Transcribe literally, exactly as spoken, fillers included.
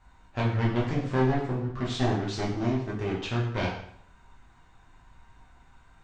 Having heard nothing further from the pursuers, they believed that they had turned back.